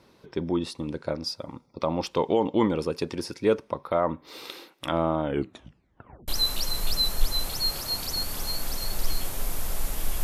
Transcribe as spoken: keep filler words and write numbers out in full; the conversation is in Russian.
ты будешь с ним до конца. Потому что он умер за те тридцать лет, пока... А...